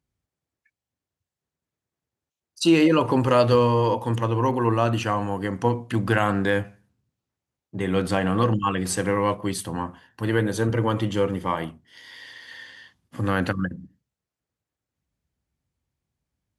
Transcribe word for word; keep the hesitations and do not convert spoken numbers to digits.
Sì, io l'ho comprato, ho comprato proprio quello là, diciamo, che è un po' più grande dello zaino normale che serve proprio a questo, ma poi dipende sempre quanti giorni fai, fondamentalmente.